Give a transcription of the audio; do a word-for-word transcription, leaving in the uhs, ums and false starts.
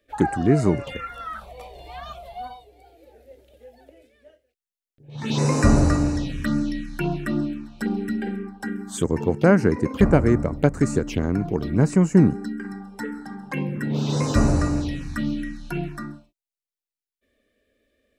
que tous les autres. Ce reportage a été préparé par Patricia Chan pour les Nations Unies.